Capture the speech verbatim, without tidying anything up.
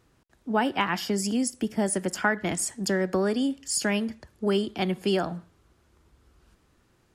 White ash is used because of its hardness, durability, strength, weight, and feel.